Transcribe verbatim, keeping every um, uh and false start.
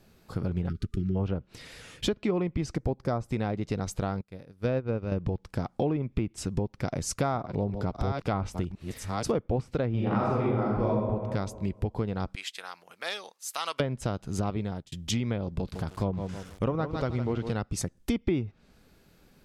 Veľmi nám to pomôže. Všetky olympijské podcasty nájdete na stránke w w w bodka olympic bodka es ka lomka podcasty. Svoje postrehy, názory na podcast mi pokojne napíšte na môj mail stanobencat zavináč gmail bodka com. Rovnako tak mi môžete napísať tipy